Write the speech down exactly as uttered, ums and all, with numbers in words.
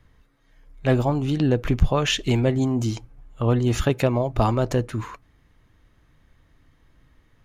La grande ville la plus proche est Malindi, reliée fréquemment par matatu.